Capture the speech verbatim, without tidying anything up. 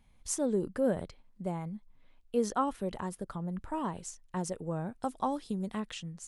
Absolute good, then, is offered as the common prize, as it were, of all human actions.